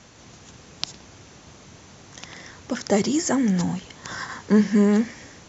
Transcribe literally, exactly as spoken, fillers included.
повтори за мной. Угу.